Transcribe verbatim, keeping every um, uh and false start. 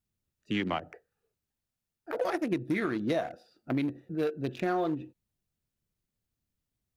to you, Mike? Well, I think in theory, yes. I mean, the, the challenge